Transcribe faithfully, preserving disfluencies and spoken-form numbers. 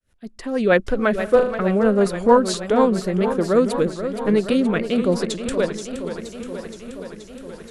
I tell you, I put my foot on one of those horrid stones they make the roads with, and it gave my ankle such a twist.